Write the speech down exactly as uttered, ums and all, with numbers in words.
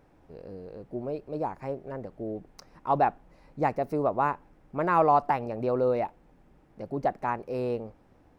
เออเออกูไม่ไม่อยากให้นั่นเดี๋ยวกูเอาแบบอยากจะฟีลแบบว่ามะนาวรอแต่งอย่างเดียวเลยอ่ะเดี๋ยวกูจัดการเอง